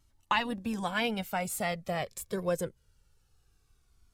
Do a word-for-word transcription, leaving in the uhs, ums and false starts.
I would be lying if I said that there wasn't